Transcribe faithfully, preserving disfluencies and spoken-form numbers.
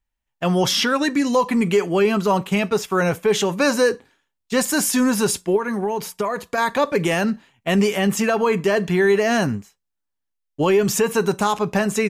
and will surely be looking to get Williams on campus for an official visit just as soon as the sporting world starts back up again and the N C double A dead period ends. Williams sits at the top of Penn State's